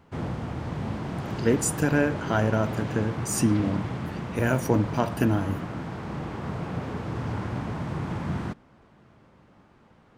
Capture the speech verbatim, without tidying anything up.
Letztere heiratete Simon, Herr von Parthenay.